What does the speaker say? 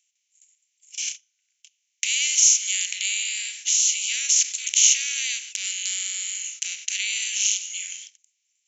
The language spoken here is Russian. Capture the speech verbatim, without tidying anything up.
Песня Лепс, я скучаю по нам по-прежнему.